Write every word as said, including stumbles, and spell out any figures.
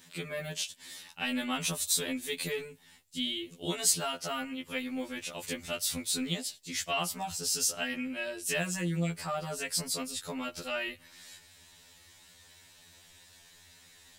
gemanagt, eine Mannschaft zu entwickeln, die ohne Zlatan Ibrahimovic auf dem Platz funktioniert, die Spaß macht. Es ist ein äh, sehr, sehr junger Kader, sechsundzwanzig Komma drei